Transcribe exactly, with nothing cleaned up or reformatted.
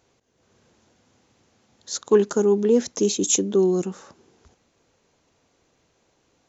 сколько рублей в тысяче долларов